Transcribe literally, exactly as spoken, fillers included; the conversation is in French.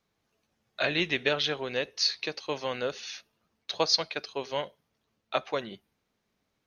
Allée des Bergeronnettes, quatre-vingt-neuf, trois cent quatre-vingts Appoigny